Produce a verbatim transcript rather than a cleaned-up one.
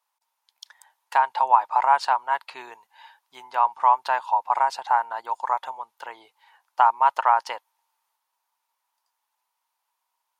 การถวายพระราชอำนาจคืนยินยอมพร้อมใจขอพระราชทานนายกรัฐมนตรีตามมาตราเจ็ด